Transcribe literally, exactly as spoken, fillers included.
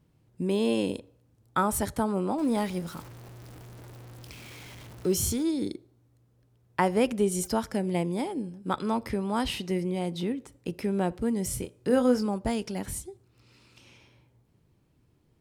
Mais à un certain moment, on y arrivera. Aussi, avec des histoires comme la mienne, maintenant que moi, je suis devenue adulte et que ma peau ne s'est heureusement pas éclaircie,